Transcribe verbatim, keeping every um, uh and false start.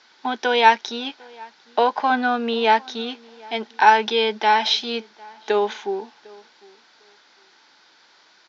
motoyaki, okonomiyaki, and agedashi tofu.